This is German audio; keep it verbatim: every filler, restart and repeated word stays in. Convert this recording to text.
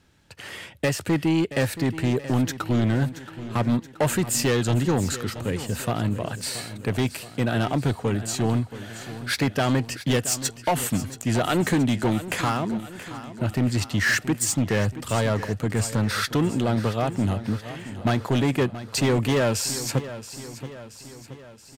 S P D, F D P und Grüne haben offiziell Sondierungsgespräche vereinbart. Der Weg in eine Ampelkoalition steht damit jetzt offen. Diese Ankündigung kam, nachdem sich die Spitzen der Dreiergruppe gestern stundenlang beraten hatten. Mein Kollege Theo Geers hat